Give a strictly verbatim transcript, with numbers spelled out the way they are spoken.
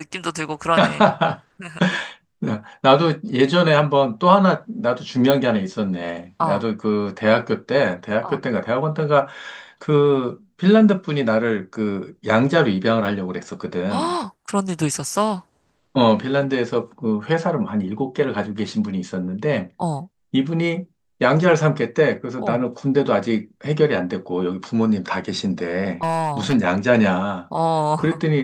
느낌도 들고 그러네. 나- 나도 예전에 한번 또 하나, 나도 중요한 게 하나 있었네. 어, 나도 그 대학교 때, 대학교 어, 때인가, 대학원 때인가, 그 핀란드 분이 나를 그 양자로 입양을 하려고 그랬었거든. 헉, 그런 일도 있었어? 어, 핀란드에서 그 회사를 뭐 한 일곱 개를 가지고 계신 분이 있었는데, 어, 이분이 양자를 삼겠대. 그래서 어, 나는 군대도 아직 해결이 안 됐고, 여기 부모님 다 계신데, 어, 무슨 양자냐. 어, 그랬더니